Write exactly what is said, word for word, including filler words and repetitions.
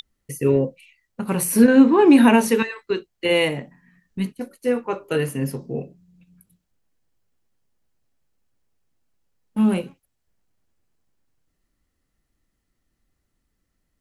ですよ。だからすごい見晴らしが良くって、めちゃくちゃ良かったですね、そこ。はい。